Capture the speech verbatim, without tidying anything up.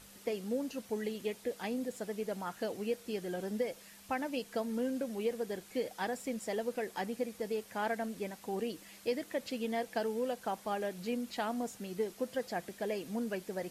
மூன்று புள்ளி எட்டு ஐந்து சதவீதமாக உயர்த்தியதிலிருந்து பணவீக்கம் மீண்டும் உயர்வதற்கு அரசின் செலவுகள் அதிகரித்ததே காரணம் என கூறி எதிர்க்கட்சியினர் கருவூல காப்பாளர் ஜிம் சாமஸ் மீது குற்றச்சாட்டுக்களை முன்வைத்து வருகிறார்.